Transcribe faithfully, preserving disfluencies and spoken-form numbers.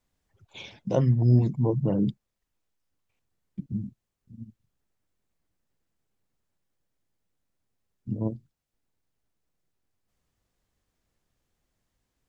Dá muito vontade. Nossa,